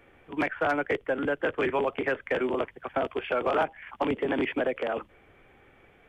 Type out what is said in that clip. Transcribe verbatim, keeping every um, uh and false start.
megszállnak egy területet, vagy valakihez kerül valakinek a fennhatóság alá, amit én nem ismerek el.